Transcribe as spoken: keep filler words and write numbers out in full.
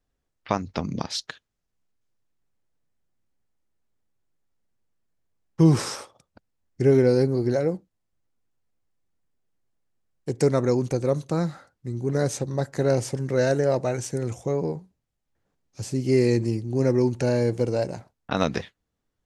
Phantom Mask. Uf, creo que lo tengo claro. Esta es una pregunta trampa. Ninguna de esas máscaras son reales o aparecen en el juego. Así que ninguna pregunta es verdadera. Ándate.